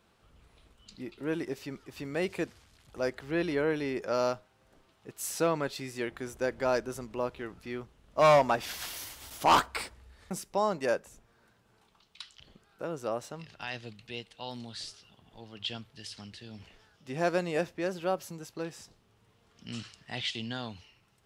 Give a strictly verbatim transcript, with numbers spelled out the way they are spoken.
You really, if you if you make it like really early, uh, it's so much easier because that guy doesn't block your view. Oh my fuck! Spawned yet? That was awesome. I have a bit almost over jumped this one too. Do you have any F P S drops in this place? Mm, actually, no.